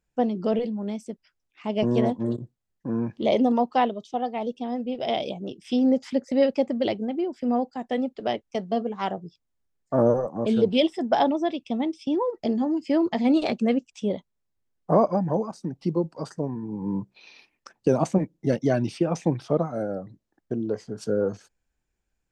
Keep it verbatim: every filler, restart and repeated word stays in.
النجار المناسب، حاجة كده. مم. مم. لأن الموقع اللي بتفرج عليه كمان بيبقى يعني في نتفليكس بيبقى كاتب بالأجنبي، وفي مواقع تانية بتبقى كاتباه بالعربي. اه اه اللي فهمت. بيلفت بقى نظري كمان فيهم إن هم فيهم أغاني أجنبي كتيرة. اه اه ما هو اصلا الكي بوب اصلا، يعني اصلا يعني في اصلا فرع آه، في ال- في في